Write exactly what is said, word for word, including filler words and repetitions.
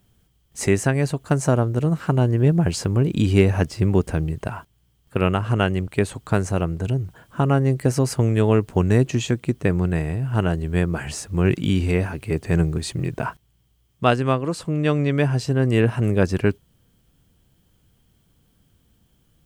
세상에 속한 사람들은 하나님의 말씀을 이해하지 못합니다. 그러나 하나님께 속한 사람들은 하나님께서 성령을 보내주셨기 때문에 하나님의 말씀을 이해하게 되는 것입니다. 마지막으로 성령님의 하시는 일 한 가지를